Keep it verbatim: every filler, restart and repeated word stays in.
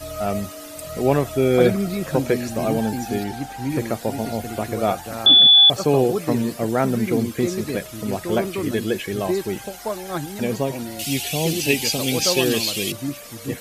Um, but one of the topics that I wanted to pick up off, off the back of that, I saw from a random Jordan Peterson clip from like a lecture he did literally last week, and it was like, you can't take something seriously if